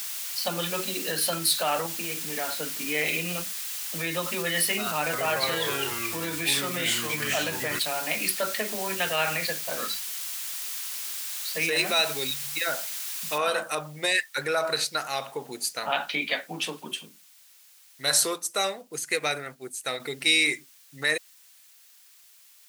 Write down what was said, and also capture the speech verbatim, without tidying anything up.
समझ लो कि संस्कारों की एक विरासत दी है। इन वेदों की वजह से ही भारत आज पूरे विश्व में एक अलग पहचान है। इस तथ्य को कोई नकार नहीं सकता। सही, सही बात बोली क्या। और अब मैं अगला प्रश्न आपको पूछता हूँ। ठीक है, पूछो पूछो। मैं सोचता हूँ उसके बाद मैं पूछता हूँ, क्योंकि मेरे